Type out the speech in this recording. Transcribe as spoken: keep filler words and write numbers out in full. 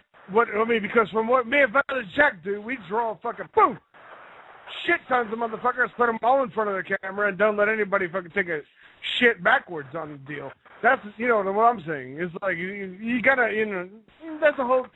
What I mean, because from what me and Father Jack do, we draw fucking boom, shit tons of motherfuckers, put them all in front of the camera, and don't let anybody fucking take a shit backwards on the deal. That's, you know, what I'm saying. It's like, you, you gotta, you know, that's a whole